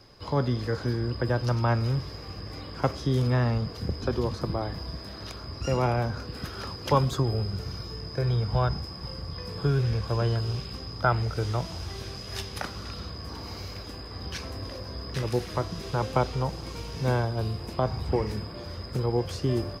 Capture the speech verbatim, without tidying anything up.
ข้อดีก็คือประหยัดน้ำมันขับขี่ง่ายสะดวกสบายแต่ว่าความสูงตัวนี้ฮอดพื้นนี่ค่อยว่ายังต่ำเกินเนาะระบบปัดน้ำปัดเนาะหน้าอันปัดฝนเป็นระบบซีด